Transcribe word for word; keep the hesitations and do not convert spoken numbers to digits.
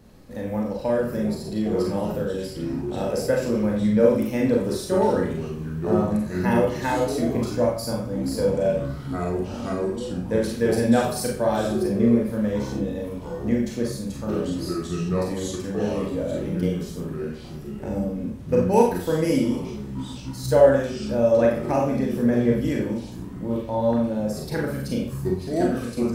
And one of the hard things to do as an author is, uh, especially when you know the end of the story, um, how how to construct something so that there's there's enough surprises and new information and new twists and turns to, to really uh, engage through. Um, the book for me started uh, like it probably did for many of you on uh, September fifteenth. September fifteenth.